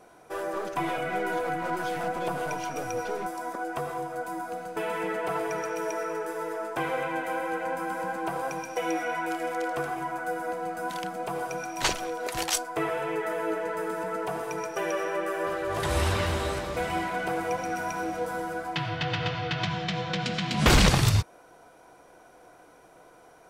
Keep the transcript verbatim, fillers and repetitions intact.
First, we have news of murders happening closer to Philly.